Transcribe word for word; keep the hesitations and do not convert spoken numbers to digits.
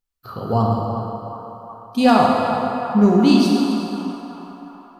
渴望。第二，努力